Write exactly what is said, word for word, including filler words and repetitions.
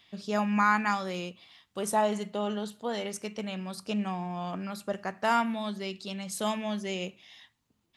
tecnología humana o de, pues, sabes, de todos los poderes que tenemos que no nos percatamos, de quiénes somos, de